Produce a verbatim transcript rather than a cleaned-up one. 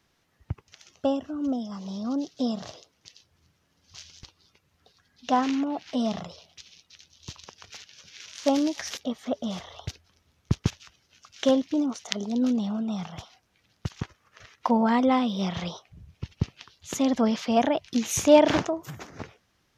Perro Meganeón R, Gamo R, Fénix F R, Kelpin Australiano Neón R, Koala R, Cerdo F R y Cerdo